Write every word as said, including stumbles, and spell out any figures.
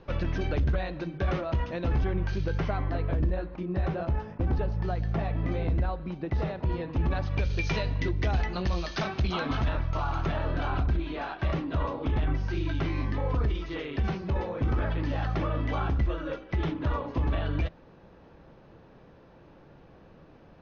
The truth like Brandon Vera, and I'm journeying to the top like Arnel Pineda. And just like Pac-Man, I'll be the champion. Pinas represent lugar ng mga kampiyon. I'm F I L A P I N O M C U boy D J Pinoy, repping that worldwide Filipino from L A.